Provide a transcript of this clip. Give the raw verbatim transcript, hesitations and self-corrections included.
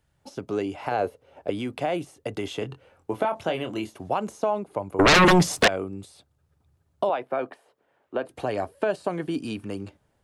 possibly have a U K edition without playing at least one song from the Rolling Stones. Alright folks, let's play our first song of the evening.